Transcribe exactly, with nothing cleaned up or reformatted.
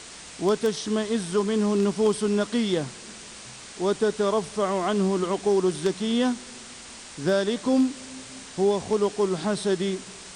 وتشمئز منه النفوس النقية وتترفع عنه العقول الزكية. ذلكم هو خلق الحسد